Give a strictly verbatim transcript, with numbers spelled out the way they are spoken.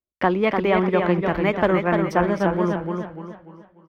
Calia crear un lloc a internet per organitzar el desenvolupament.